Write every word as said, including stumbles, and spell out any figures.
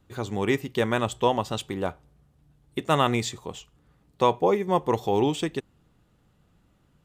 χασμουρήθηκε με ένα στόμα σαν σπηλιά. Ήταν ανήσυχος. Το απόγευμα προχωρούσε και